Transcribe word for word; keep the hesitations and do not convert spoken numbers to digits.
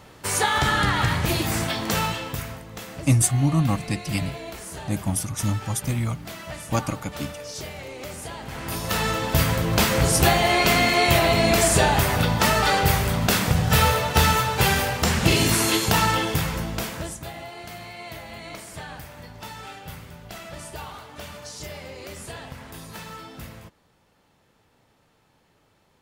En su muro norte tiene, de construcción posterior, cuatro capillas.